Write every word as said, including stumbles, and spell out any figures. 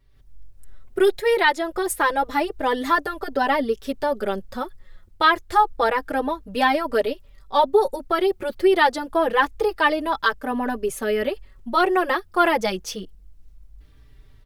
ପୃଥ୍ୱୀରାଜଙ୍କ ସାନ ଭାଇ ପ୍ରହ୍ଲାଦଙ୍କ ଦ୍ୱାରା ଲିଖିତ ଗ୍ରନ୍ଥ 'ପାର୍ଥ ପରାକ୍ରମ ବ୍ୟାୟୋଗ'ରେ ଅବୁ ଉପରେ ପୃଥ୍ୱୀରାଜଙ୍କ ରାତ୍ରିକାଳୀନ ଆକ୍ରମଣ ବିଷୟରେ ବର୍ଣ୍ଣନା କରାଯାଇଛି ।